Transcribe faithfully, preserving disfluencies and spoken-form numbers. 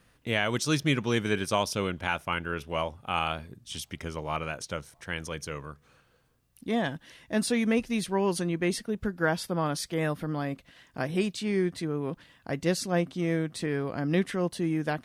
Yeah, which leads me to believe that it's also in Pathfinder as well, uh, just because a lot of that stuff translates over. Yeah, and so you make these rolls and you basically progress them on a scale from like, I hate you to I dislike you to I'm neutral to you, that